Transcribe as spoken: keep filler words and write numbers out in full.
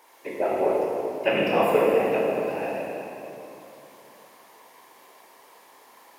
Éppen volt, de mintha a föld megtagadta el.